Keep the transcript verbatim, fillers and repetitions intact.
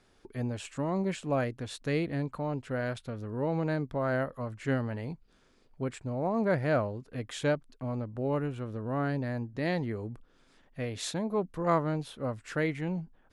in the strongest light the state and contrast of the Roman Empire of Germany, which no longer held, except on the borders of the Rhine and Danube, a single province of Trajan